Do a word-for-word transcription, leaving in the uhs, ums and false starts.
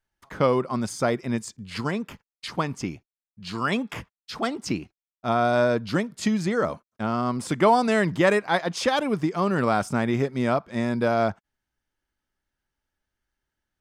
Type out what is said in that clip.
code on the site, and it's drink twenty. Drink twenty. Uh, drink two zero. Um, so go on there and get it. I, I chatted with the owner last night. He hit me up, and uh,